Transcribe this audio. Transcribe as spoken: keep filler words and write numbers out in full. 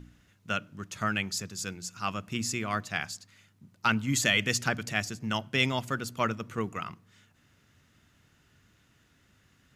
that returning citizens have a P C R test. And you say this type of test is not being offered as part of the program.